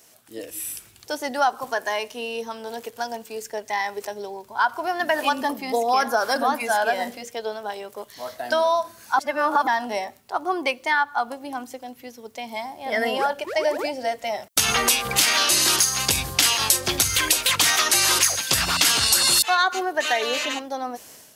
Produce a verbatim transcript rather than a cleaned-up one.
yes. तो सिद्धू, आपको पता है कि हम दोनों कितना कंफ्यूज करते हैं अभी तक लोगों को। आपको भी हमने पहले बहुत कंफ्यूज किया, बहुत ज़्यादा बहुत ज़्यादा कंफ्यूज किया दोनों भाइयों को। तो अब जब हम जान गए हैं तो अब हम देखते हैं आप अभी भी हमसे कंफ्यूज होते हैं या नहीं, और कितने कंफ्यूज रहते हैं। तो आप हमें बताइए कि हम दोनों में